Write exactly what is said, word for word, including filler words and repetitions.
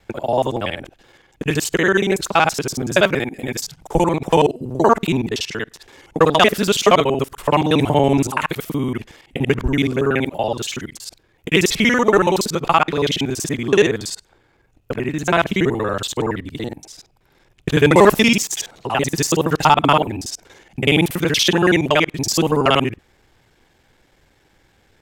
all the land. The disparity in its class system is evident in its quote-unquote working district, where life is a struggle with crumbling homes, lack of food, and debris littering all the streets. It is here where most of the population of the city lives, but it is not here where our story begins. To the northeast lies the Silvertop Mountains, named for their shimmering white and silver-rounded